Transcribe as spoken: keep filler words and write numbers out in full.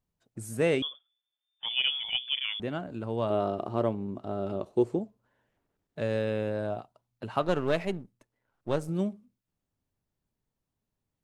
ازاي؟ عندنا اللي هو هرم آه، خوفو. آه، الحجر الواحد وزنه